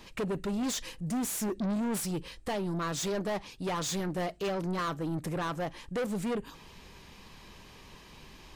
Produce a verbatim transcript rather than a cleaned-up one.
Cada país, disse Nyusi, tem uma agenda e a agenda é alinhada e integrada. Deve haver